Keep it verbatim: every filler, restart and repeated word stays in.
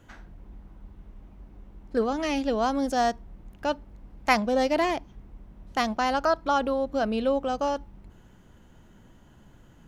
หรือว่าไงหรือว่ามึงจะก็แต่งไปเลยก็ได้แต่งไปแล้วก็รอดูเผื่อมีลูกแล้วก็